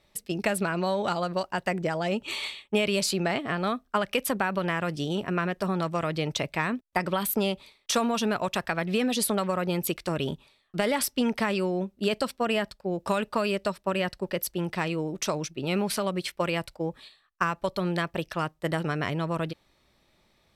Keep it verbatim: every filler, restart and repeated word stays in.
spínka s mamou alebo a tak ďalej. Neriešime, áno. Ale keď sa bábo narodí a máme toho novorodenčeka, tak vlastne čo môžeme očakávať? Vieme, že sú novorodenci, ktorí veľa spínkajú, je to v poriadku, koľko je to v poriadku, keď spínkajú, čo už by nemuselo byť v poriadku. A potom napríklad, teda máme aj novorodenci,